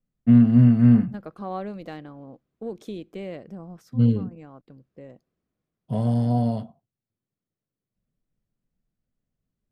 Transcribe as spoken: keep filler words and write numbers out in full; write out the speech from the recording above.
うんうんなんか変わるみたいなのをを聞いて、で、あ、うん。そうなんうん。やって思って。ああ。